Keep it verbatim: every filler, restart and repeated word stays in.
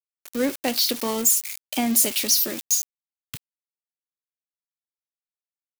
root vegetables, and citrus fruits.